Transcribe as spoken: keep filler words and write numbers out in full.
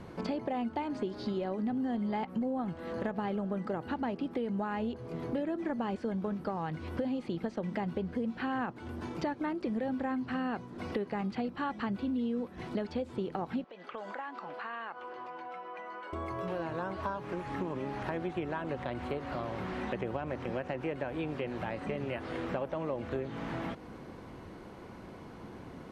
ใช้แปรงแต้มสีเขียวน้ำเงินและม่วงระบายลงบนกรอบผ้าใบที่เตรียมไว้โดยเริ่มระบายส่วนบนก่อนเพื่อให้สีผสมกันเป็นพื้นภาพจากนั้นจึงเริ่มร่างภาพโดยการใช้ผ้าพันที่นิ้วแล้วเช็ดสีออกให้เป็นโครงร่างของภาพเวลาร่างภาพคือผมใช้วิธีร่างโดยการเช็ดเอาแต่ถือว่าหมายถึงว่าแทนที่เราอิงเด่นหลายเส้นเนี่ยเราก็ต้องลงพื้น